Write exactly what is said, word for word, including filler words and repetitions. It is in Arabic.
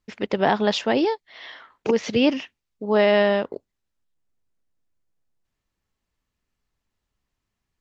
بتبقى اغلى شوية، وسرير و